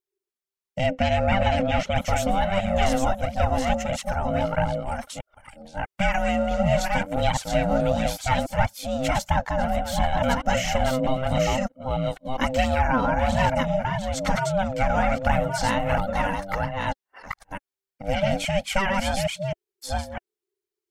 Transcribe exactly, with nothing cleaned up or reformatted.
Те перемени внешне чувствовали позволили увеличить кровным размерчик. Первый министр вне своего министерства часто оказывается напыщенным бомбищиком, а генерал рядом с красным героем провинциального городка. Величие человеческих